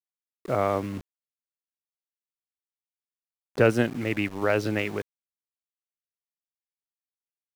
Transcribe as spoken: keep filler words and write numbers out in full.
um, doesn't maybe resonate with